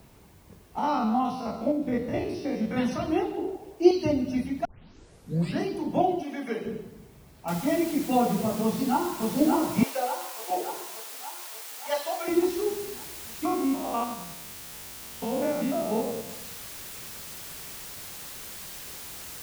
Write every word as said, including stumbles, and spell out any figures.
a nossa competência de pensamento, identificar um jeito bom de viver. Aquele que pode patrocinar, patrocinar a vida, patrocinar. E é sobre isso que eu vim falar. Sobre a vida boa.